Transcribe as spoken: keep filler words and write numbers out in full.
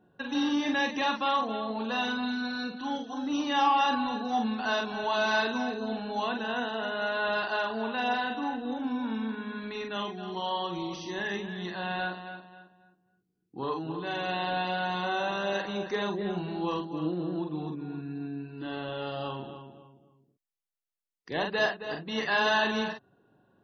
الذين كفروا لن تغني عنهم أموالهم ولا أولادهم من الله شيئا وأولئك هم وقود النار كدأب آل